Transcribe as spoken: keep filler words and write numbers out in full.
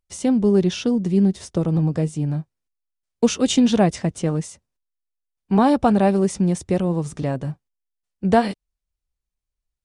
всем было решил двинуть в сторону магазина. Уж очень жрать хотелось. Майя понравилась мне с первого взгляда. Да,